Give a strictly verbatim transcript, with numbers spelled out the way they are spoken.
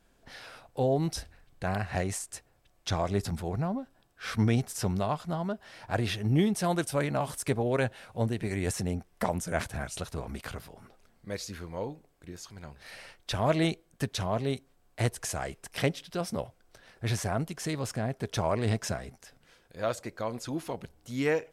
Und der heisst Charlie zum Vornamen, Schmidt zum Nachnamen. Er ist neunzehnhundertzweiundachtzig geboren und ich begrüße ihn ganz recht herzlich hier am Mikrofon. Merci vielmals, grüß mich. Charlie, der Charlie hat gesagt, kennst du das noch? Das war eine Sendung, die es geht, der Charlie hat gesagt. Ja, es gibt ganz auf, aber die